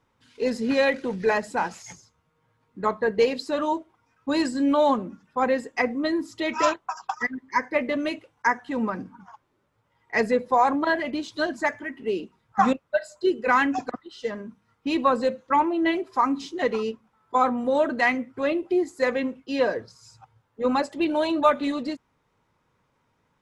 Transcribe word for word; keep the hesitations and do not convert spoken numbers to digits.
is here to bless us. Doctor Dev Saroop, who is known for his administrative and academic acumen. As a former additional secretary, University Grant Commission, he was a prominent functionary for more than twenty-seven years. You must be knowing what U G C